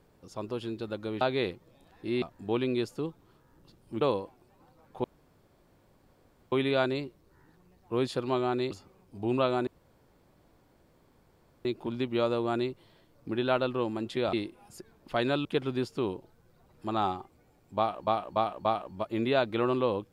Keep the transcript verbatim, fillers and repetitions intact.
సంతోషించదగ్గ విషయం. అలాగే ఈ బౌలింగ్ చేస్తూ కోహ్లీ కానీ, రోహిత్ శర్మ కానీ, బూమ్రా కానీ, కుల్దీప్ యాదవ్ కానీ మిడిల్ ఆర్డర్లో మంచిగా ఫైనల్ వికెట్లు తీస్తూ మన బా బా బా ఇండియా గెలవడంలో